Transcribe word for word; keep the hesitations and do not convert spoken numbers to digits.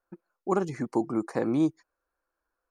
oder die Hypoglykämie.